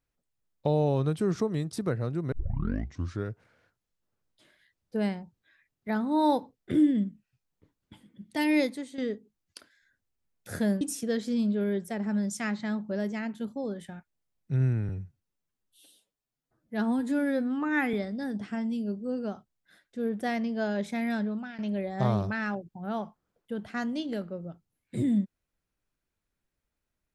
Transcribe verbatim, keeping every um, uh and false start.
哦，那就是说明基本上就没有，就是对，然后但是就是很离奇的事情，就是在他们下山回了家之后的事儿。嗯然后就是骂人的，他那个哥哥，就是在那个山上就骂那个人，也啊骂我朋友，就他那个哥哥。